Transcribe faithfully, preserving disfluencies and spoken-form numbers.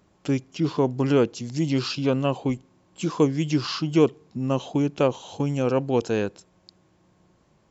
ты тихо блядь видишь я нахуй тихо видишь идет на хуета хуйня работает